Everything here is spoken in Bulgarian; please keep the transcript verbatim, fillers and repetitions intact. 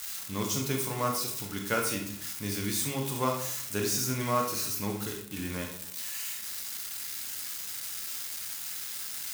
научната информация в публикациите, независимо от това дали се занимавате с наука или не.